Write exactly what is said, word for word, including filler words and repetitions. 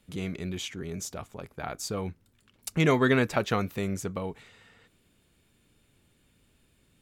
game industry and stuff like that. So, you know, we're going to touch on things about